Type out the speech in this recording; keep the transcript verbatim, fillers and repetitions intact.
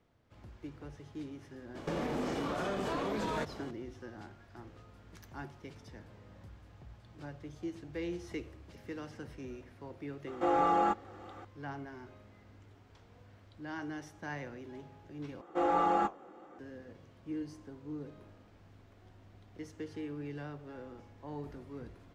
because he is uh, passion is uh, um, architecture, but his basic philosophy for building is Lana Lana style in the uh, use the wood. Especially we love uh, old wood.